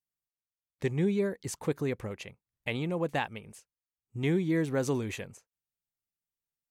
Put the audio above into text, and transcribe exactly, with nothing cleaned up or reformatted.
The new year is quickly approaching, and you know what that means. New Year's resolutions.